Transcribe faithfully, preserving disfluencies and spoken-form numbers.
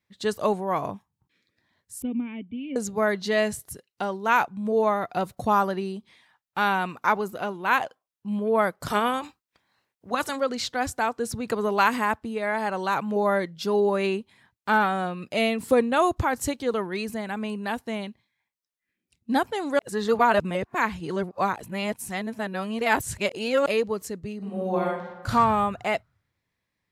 just overall. So my ideas were just a lot more of quality. Um, I was a lot more calm. Wasn't really stressed out this week. I was a lot happier. I had a lot more joy. Um, and for no particular reason, I mean, nothing, nothing really is able to be more calm at